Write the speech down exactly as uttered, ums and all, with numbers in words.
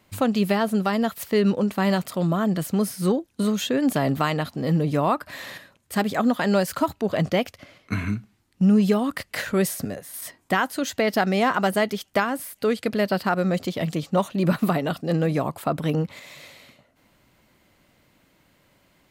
von diversen Weihnachtsfilmen und Weihnachtsromanen. Das muss so, so schön sein, Weihnachten in New York. Jetzt habe ich auch noch ein neues Kochbuch entdeckt. Mhm. New York Christmas. Dazu später mehr, aber seit ich das durchgeblättert habe, möchte ich eigentlich noch lieber Weihnachten in New York verbringen.